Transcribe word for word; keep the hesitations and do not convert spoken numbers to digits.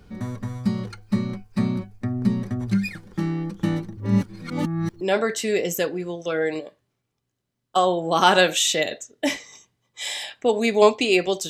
Number two is that we will learn a lot of shit, but we won't be able to